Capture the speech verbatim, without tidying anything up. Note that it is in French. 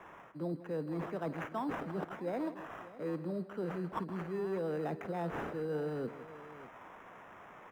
donc euh, bien sûr à distance, virtuelle. Et donc euh, j'ai utilisé euh, la classe euh,